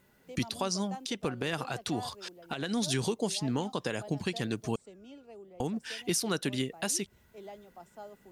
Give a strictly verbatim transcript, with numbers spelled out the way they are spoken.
Depuis trois ans, qu'est Paul Bert à Tours. À l'annonce du reconfinement, quand elle a compris qu'elle ne pourrait pas home et son atelier assez